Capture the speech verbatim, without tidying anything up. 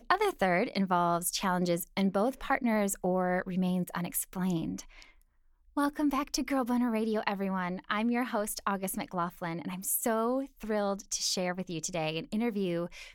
The other third involves challenges in both partners or remains unexplained. Welcome back to Girl Boner Radio, everyone. I'm your host, August McLaughlin, and I'm so thrilled to share with you today an interview